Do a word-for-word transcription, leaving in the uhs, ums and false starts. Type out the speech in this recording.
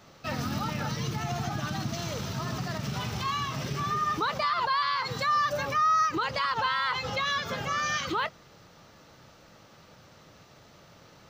मुर्दाबाद